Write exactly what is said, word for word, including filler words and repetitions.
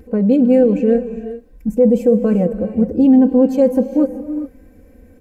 побеги уже следующего порядка. Вот именно получается пост